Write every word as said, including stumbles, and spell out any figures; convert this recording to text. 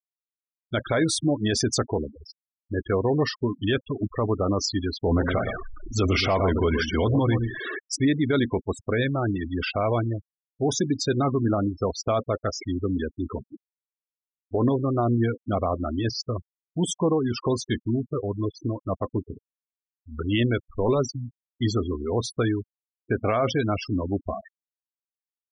Na kraju smo mjeseca kolovoza. Meteorološko ljeto upravo danas ide svome kraja. Završavaju godišnji odmori, slijedi veliko pospremanje i rješavanje, posebice nagomilanih zaostataka slijedom ljetnih godina. Ponovno nam je na radna mjesta, uskoro i u školske klupe, odnosno na fakultetu. Vrijeme prolazi, izazovi ostaju, te traže našu novu pažnju.